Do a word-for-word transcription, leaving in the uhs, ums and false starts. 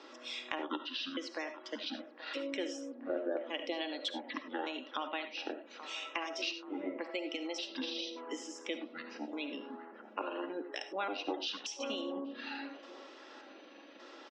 I don't just grab it because I had it done in a truck at night all by myself. And I just remember thinking, this, this is good for me. Um, when I was sixteen,